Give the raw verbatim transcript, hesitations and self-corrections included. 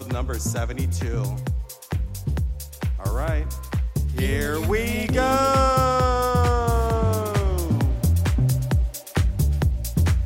Number seventy-two. All right, here we go.